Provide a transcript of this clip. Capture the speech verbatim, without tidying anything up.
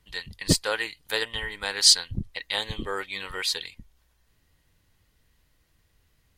London and studied veterinary medicine at Edinburgh University.